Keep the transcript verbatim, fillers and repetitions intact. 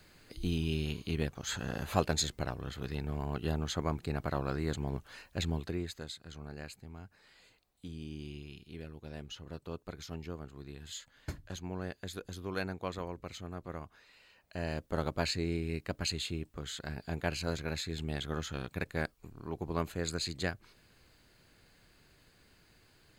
I, i bé, doncs, eh, falten ses paraules, vull dir, no, ja no sabem quina paraula dir, és molt, és molt trist, és, és una llàstima, i, i bé, el que dèiem, sobretot perquè són joves, vull dir, és, és, molt, és, és dolent en qualsevol persona, però, eh, però que passi, que passi així, doncs, eh, encara la desgràcia és més grossa. Crec que el que podem fer és desitjar